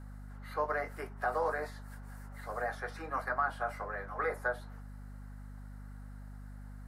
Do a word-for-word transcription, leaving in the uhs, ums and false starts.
sobre dictadores, sobre asesinos de masas, sobre noblezas.